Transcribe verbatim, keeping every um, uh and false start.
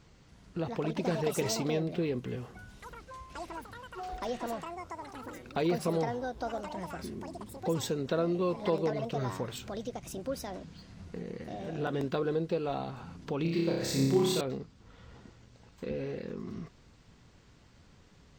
Las políticas de crecimiento y empleo. Ahí estamos, Ahí estamos concentrando todos nuestros esfuerzos. Concentrando todos nuestros esfuerzos. Políticas que se impulsan. Eh, lamentablemente las políticas que se impulsan eh,